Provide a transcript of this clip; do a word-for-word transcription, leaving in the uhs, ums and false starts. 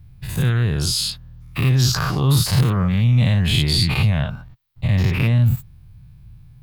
If there is, it is close to the remaining energy as you can. And again,